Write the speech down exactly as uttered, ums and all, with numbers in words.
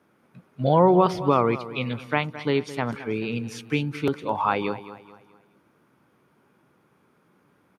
Moore was buried in Ferncliff Cemetery in Springfield, Ohio.